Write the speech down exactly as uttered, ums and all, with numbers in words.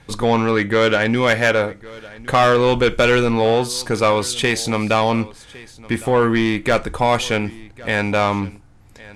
was going really good. I knew I had a car a little bit better than Lowell's because I was chasing them down before we got the caution, and um,